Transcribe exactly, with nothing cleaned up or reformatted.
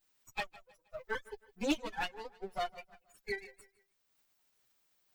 I was being an island was on my experience.